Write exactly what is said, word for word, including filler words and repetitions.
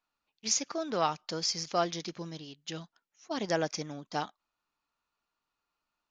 Il secondo atto si svolge di pomeriggio, fuori dalla tenuta.